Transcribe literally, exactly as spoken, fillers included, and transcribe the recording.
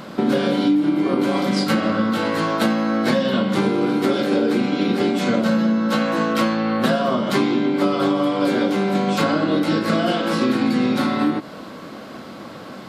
that you were once mine, and I'm good without even trying. Now I'm beating my heart out, trying to get back to you.